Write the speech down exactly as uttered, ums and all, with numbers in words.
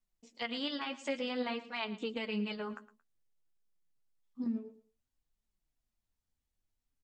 Real life से real life में entry करेंगे लोग। हम्म।